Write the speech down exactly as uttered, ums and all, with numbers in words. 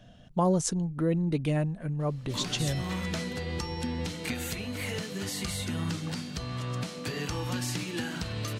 Mollison grinned again and rubbed his chin.